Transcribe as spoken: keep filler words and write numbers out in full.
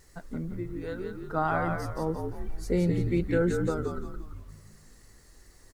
Imperial Guards of Saint Petersburg.